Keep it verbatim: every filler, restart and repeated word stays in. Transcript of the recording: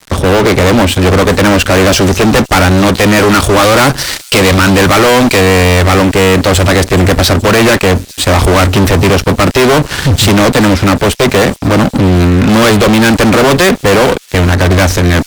juego que queremos. Yo creo que tenemos calidad suficiente para no tener una jugadora que demande el balón, que de balón que en todos los ataques tienen que pasar por ella, que se va a jugar quince tiros por partido, sino tenemos una poste que, bueno, no es dominante en rebote, pero tiene una calidad en el